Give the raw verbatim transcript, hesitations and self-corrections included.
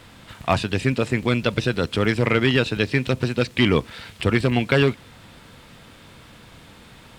a setecientos cincuenta pesetas. Chorizo Revilla, setecientas pesetas kilo. Chorizo Moncayo,